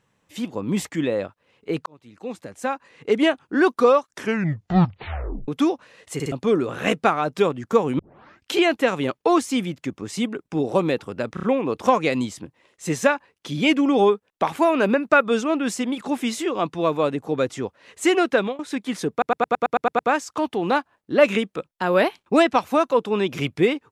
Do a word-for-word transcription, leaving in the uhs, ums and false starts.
fibres musculaires. Et quand il constate ça, eh bien, le corps crée une poutre autour. C'est un peu le réparateur du corps humain qui intervient aussi vite que possible pour remettre d'aplomb notre organisme. C'est ça qui est douloureux. Parfois, on n'a même pas besoin de ces micro-fissures hein, pour avoir des courbatures. C'est notamment ce qu'il se passe quand on a la grippe. Ah ouais ? Ouais, parfois, quand on est grippé